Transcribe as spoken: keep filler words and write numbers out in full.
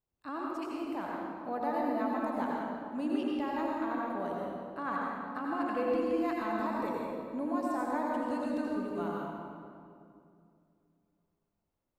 ᱟᱢ ᱪᱮᱫ ᱞᱮᱠᱟ ᱚᱨᱰᱟᱨᱮᱢ ᱧᱟᱢ ᱟᱠᱟᱫᱟ ᱢᱤᱢᱤᱫ ᱴᱟᱲᱟᱝ ᱟᱨ ᱠᱚᱭ, ᱟᱨ ᱟᱢᱟᱜ ᱨᱮᱴᱤᱝ ᱨᱮᱭᱟᱜ ᱟᱫᱷᱟᱨ ᱛᱮ ᱱᱚᱣᱟ ᱥᱟᱜᱟᱲ ᱡᱩᱫᱟᱹ ᱡᱩᱫᱟᱹ ᱦᱩᱭᱩᱜᱼᱟ ᱾